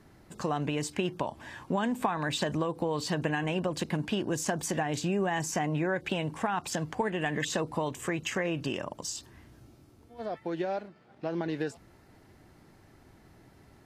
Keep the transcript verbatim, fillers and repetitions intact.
Colombia's people. One farmer said locals have been unable to compete with subsidized U S and European crops imported under so-called free trade deals.